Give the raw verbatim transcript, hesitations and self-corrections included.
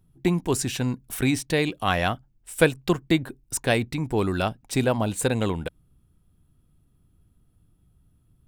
ട്ടിംഗ് position freestyle ആയ ഫെൽത്തുർട്ടിഗ് skating പോലുള്ള ചില മത്സരങ്ങളുണ്ട്.